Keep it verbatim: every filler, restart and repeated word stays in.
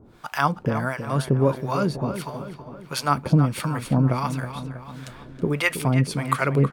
out there, and most of what was helpful was not coming from Reformed authors. But we did find some incredibly